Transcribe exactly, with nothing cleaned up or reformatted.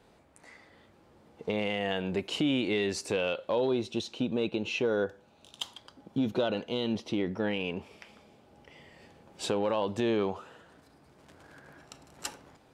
And the key is to always just keep making sure you've got an end to your grain. So what I'll do